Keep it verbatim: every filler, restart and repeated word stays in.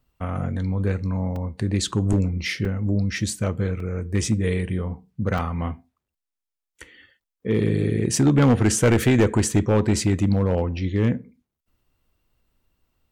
nel moderno tedesco Wunsch. Wunsch sta per desiderio, brama. E se dobbiamo prestare fede a queste ipotesi etimologiche,